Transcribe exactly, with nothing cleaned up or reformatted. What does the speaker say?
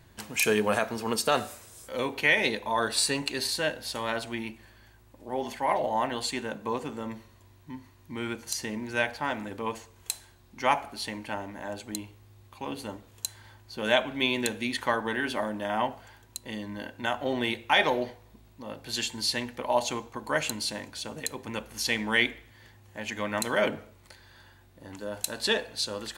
I'll show you what happens when it's done. Okay, our sync is set. So as we roll the throttle on, you'll see that both of them move at the same exact time. They both drop at the same time as we close them. So that would mean that these carburetors are now in not only idle uh, position sync, but also progression sync. So they open up at the same rate as you're going down the road. And uh, that's it. So this